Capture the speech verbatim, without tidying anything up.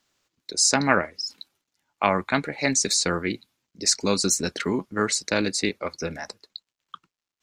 To summarize, our comprehensive survey discloses the true versatility of the method.